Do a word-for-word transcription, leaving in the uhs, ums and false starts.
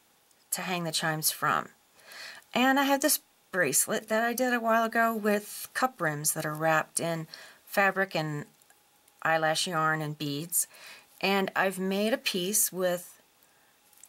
to hang the chimes from. And I have this bracelet that I did a while ago with cup rims that are wrapped in fabric and eyelash yarn and beads. And I've made a piece with